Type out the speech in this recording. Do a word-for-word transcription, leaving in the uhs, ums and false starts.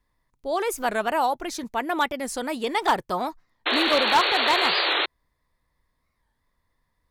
Police வர்ற வரை operation பண்ண மாட்டேன்னு சொன்னா என்னங்க அர்த்தம்? நீங்க ஒரு டாக்டர் தான?